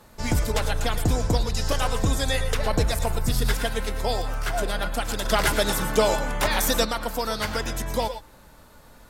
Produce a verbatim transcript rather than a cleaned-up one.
Beef to watch a camp still gone when you thought I was losing it. My biggest competition is Kendrick and Cole. Tonight I'm touching the club, spending some dough. I sit the microphone and I'm ready to go.